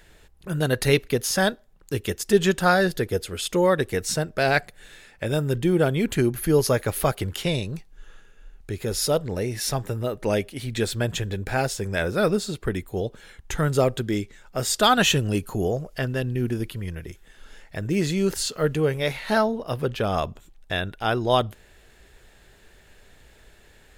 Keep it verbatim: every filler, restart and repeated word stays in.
And then a tape gets sent, it gets digitized, it gets restored, it gets sent back, and then the dude on YouTube feels like a fucking king because suddenly something that like he just mentioned in passing that is, oh, this is pretty cool, turns out to be astonishingly cool and then new to the community. And these youths are doing a hell of a job, and I laud them.